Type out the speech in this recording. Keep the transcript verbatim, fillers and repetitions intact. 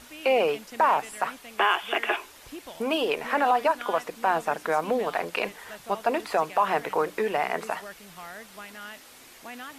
Ei, päässä. Päässäkö? Niin, hänellä on jatkuvasti päänsärkyä muutenkin, mutta nyt se on pahempi kuin yleensä.